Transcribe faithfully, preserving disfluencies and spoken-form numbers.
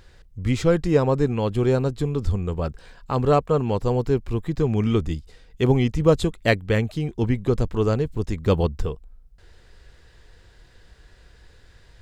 বিষয়টি আমাদের নজরে আনার জন্য ধন্যবাদ। আমরা আপনার মতামতের প্রকৃত মূল্য দিই এবং ইতিবাচক এক ব্যাঙ্কিং অভিজ্ঞতা প্রদানে প্রতিজ্ঞাবদ্ধ।